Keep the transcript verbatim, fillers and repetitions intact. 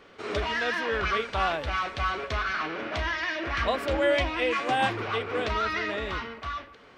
like to measure weight by. Also wearing a black apron with her name.